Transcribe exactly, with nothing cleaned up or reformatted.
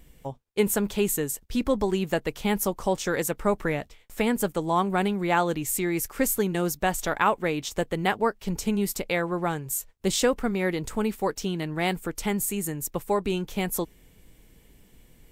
In some cases, people believe that the cancel culture is appropriate. Fans of the long-running reality series Chrisley Knows Best are outraged that the network continues to air reruns. The show premiered in twenty fourteen and ran for ten seasons before being canceled.